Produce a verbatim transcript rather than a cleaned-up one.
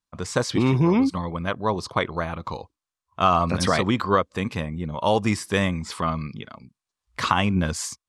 the Sesame Street mm-hmm. world was normal when that world was quite radical. Um, That's and right. So we grew up thinking, you know, all these things from, you know, kindness